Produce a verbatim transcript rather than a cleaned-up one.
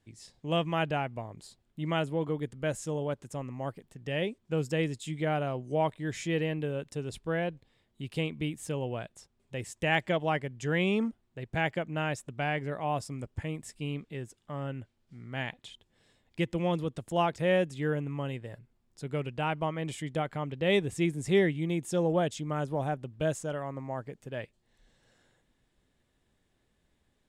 Love my dive bombs. You might as well go get the best silhouette that's on the market today. Those days that you got to walk your shit into to the spread, you can't beat silhouettes. They stack up like a dream. They pack up nice. The bags are awesome. The paint scheme is unmatched. Get the ones with the flocked heads. You're in the money then. So go to dive bomb industries dot com today. The season's here. You need silhouettes. You might as well have the best setter on the market today.